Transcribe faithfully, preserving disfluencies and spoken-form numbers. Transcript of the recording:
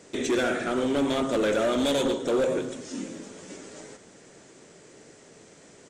jiraan xanuunna maanta la yidhaahdo maradu tawahud